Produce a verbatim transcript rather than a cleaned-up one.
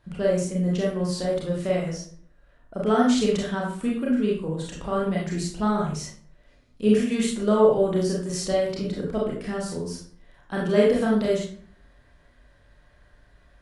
place in the general state of affairs obliged him to have frequent recourse to parliamentary supplies, introduced the lower orders of the state into the public castles, and laid the foundation